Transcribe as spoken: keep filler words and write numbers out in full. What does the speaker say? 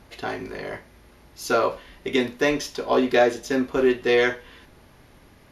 time there. So again, thanks to all you guys that's inputted there.